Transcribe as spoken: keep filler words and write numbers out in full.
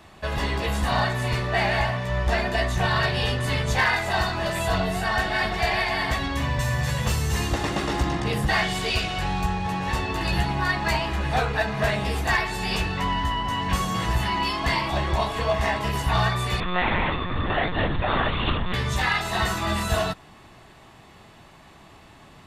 It's hard to bear when they're trying to chat on the soul, sun and air. It's backseat, we look my way. Hope and pray. It's backseat, to beware. Are you off your head? It's hard to bear when they're trying to chat on the soul.